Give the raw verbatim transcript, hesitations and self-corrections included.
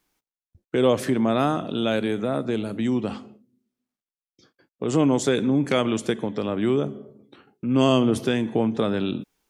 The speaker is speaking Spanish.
pero afirmará la heredad de la viuda. Por eso no sé, nunca hable usted contra la viuda, no hable usted en contra del